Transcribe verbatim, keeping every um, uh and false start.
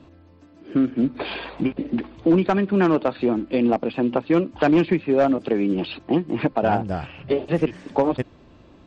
Uh-huh. Únicamente una anotación en la presentación, también soy ciudadano treviñés, ¿eh? Para, es decir, conozco